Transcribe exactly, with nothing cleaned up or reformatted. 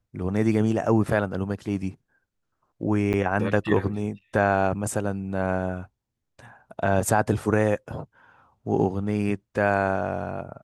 الاغنيه دي جميله قوي فعلا، الومك ليدي. ده وعندك كتير أوي. اغنيه آه، مثلا آه، آه، ساعه الفراق، واغنيه آه،